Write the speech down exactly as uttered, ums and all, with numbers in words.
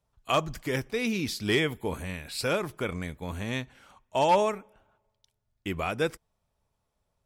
عبد کہتے ہی سلیو کو ہیں، سرو کرنے کو ہیں، اور عبادت